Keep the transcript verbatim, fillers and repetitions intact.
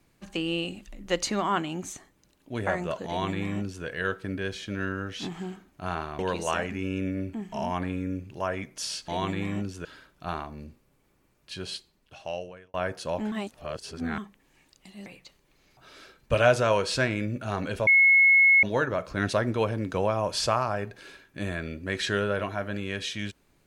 the the two awnings. We have the awnings, the air conditioners, mm-hmm. um, or lighting, mm-hmm. awning lights, awnings, the, um, just hallway lights, all mm-hmm. kinds of putts. Now. It is great. But as I was saying, um, if I'm worried about clearance, I can go ahead and go outside and make sure that I don't have any issues.